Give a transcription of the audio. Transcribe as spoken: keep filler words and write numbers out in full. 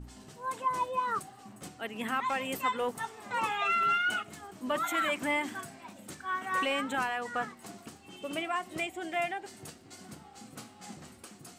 और यहाँ पर ये सब लोग बच्चे देख रहे हैं, प्लेन जा रहा है ऊपर। तो मेरी बात नहीं सुन रहे हो ना? तो